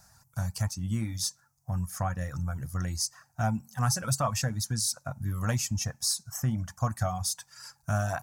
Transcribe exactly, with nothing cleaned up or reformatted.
uh, Ketty use on Friday on the moment of release. Um, and I said at the start of the show, this was uh, the relationships themed podcast. Uh,